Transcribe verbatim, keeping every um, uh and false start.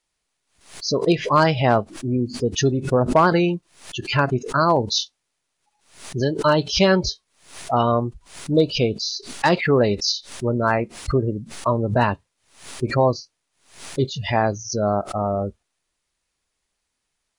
So if I have used the two D profiling to cut it out, then I can't um, make it accurate when I put it on the back, because it has uh, uh,